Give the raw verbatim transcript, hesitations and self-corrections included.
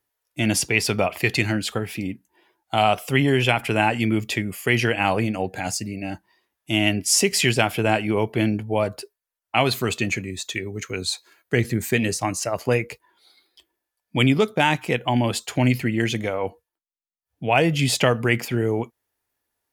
in a space of about fifteen hundred square feet. Uh, three years after that, you moved to Fraser Alley in Old Pasadena. And six years after that, you opened what I was first introduced to, which was Breakthrough Fitness on South Lake. When you look back at almost twenty-three years ago, why did you start Breakthrough?